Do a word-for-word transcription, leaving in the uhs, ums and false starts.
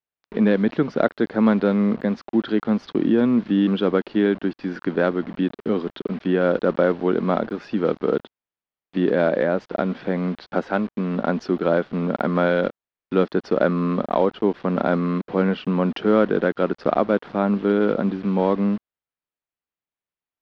In der Ermittlungsakte kann man dann ganz gut rekonstruieren, wie Jabakil durch dieses Gewerbegebiet irrt und wie er dabei wohl immer aggressiver wird. Wie er erst anfängt, Passanten anzugreifen. Einmal läuft er zu einem Auto von einem polnischen Monteur, der da gerade zur Arbeit fahren will an diesem Morgen.